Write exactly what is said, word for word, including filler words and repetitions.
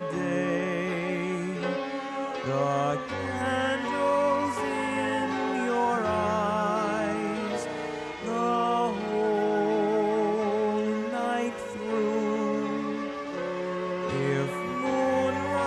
day. The candles in your eyes, the whole night through. If